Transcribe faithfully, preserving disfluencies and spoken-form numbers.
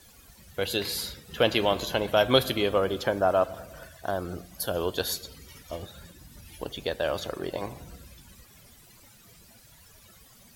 verses twenty-one to twenty-five. Most of you have already turned that up, um, so I will just, I'll, once you get there, I'll start reading.